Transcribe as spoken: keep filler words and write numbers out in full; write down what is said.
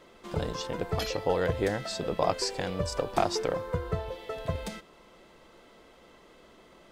And then you just need to punch a hole right here so the box can still pass through.